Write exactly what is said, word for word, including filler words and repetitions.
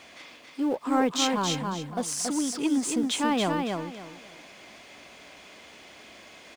You are a child, a sweet, innocent child.